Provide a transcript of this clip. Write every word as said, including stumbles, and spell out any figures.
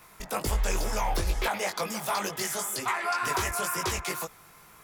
Putain de fauteuil roulant, de nique ta mère comme Ivar le désossé. Des vraies de société qu'il faut